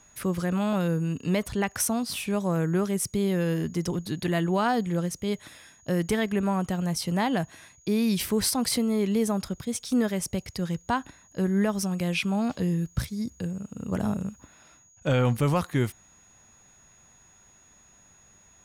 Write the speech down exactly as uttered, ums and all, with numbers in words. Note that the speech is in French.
Il faut vraiment euh, mettre l'accent sur euh, le respect euh, des, de, de la loi, le respect euh, des règlements internationaux, et il faut sanctionner les entreprises qui ne respecteraient pas euh, leurs engagements euh, pris. Euh, voilà. Euh, on peut voir que